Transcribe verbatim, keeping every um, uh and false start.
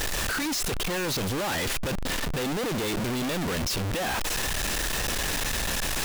increase the cares of life, but they mitigate the remembrance of death.